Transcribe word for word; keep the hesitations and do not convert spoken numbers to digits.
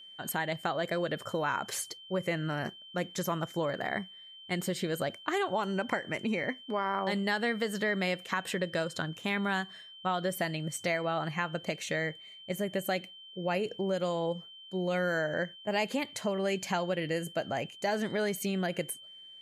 outside, I felt like I would have collapsed within the, like, just on the floor there. And so she was like, I don't want an apartment here. Wow. Another visitor may have captured a ghost on camera while descending the stairwell, and have a picture. It's like this like white little blur that I can't totally tell what it is, but like doesn't really seem like it's